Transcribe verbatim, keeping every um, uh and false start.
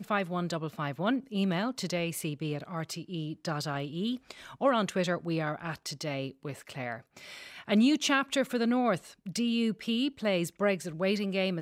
five one five five one. Email todaycb at r t e dot i e, or on Twitter we are at Today with Claire. A new chapter for the North. D U P plays Brexit waiting game